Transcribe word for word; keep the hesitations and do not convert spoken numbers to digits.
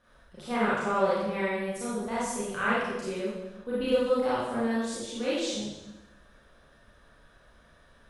I cannot draw like Mary, and so the best thing I could do would be to look out for another situation.